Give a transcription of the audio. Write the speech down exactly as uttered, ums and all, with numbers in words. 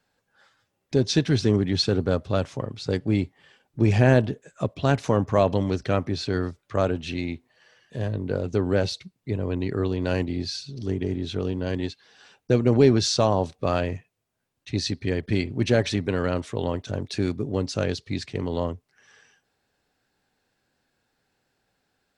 That's interesting what you said about platforms. Like we we had a platform problem with CompuServe, Prodigy, and uh, the rest, you know, in the early nineties, late eighties, early nineties, that in a way was solved by T C P I P, which actually had been around for a long time too, but once I S Ps came along.